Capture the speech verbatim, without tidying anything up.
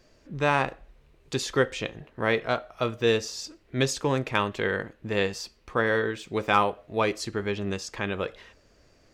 that description, right, uh, of this mystical encounter, this prayers without white supervision, this kind of like